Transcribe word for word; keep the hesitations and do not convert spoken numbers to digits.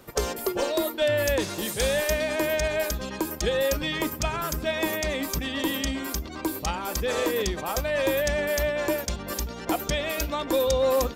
poder viver feliz pra sempre, fazer valer a pena, amor.